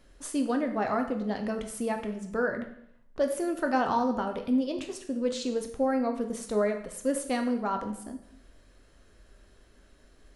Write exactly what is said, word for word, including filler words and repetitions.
Elsie wondered why Arthur did not go to see after his bird, but soon forgot all about it in the interest with which she was poring over the story of the Swiss Family Robinson.